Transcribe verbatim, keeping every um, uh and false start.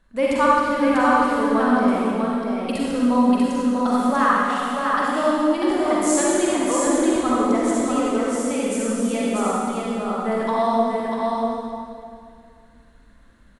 They talked and they talked for one day, one day. It was a moment, it was a moment, a flash, flash, as though a window had suddenly and opened upon the destiny of those things whom he had loved, he had loved. Then all, then all.